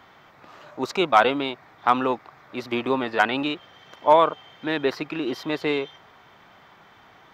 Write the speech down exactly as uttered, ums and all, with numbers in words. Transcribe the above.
उसके बारे में हम लोग इस वीडियो में जानेंगे। और मैं बेसिकली इसमें से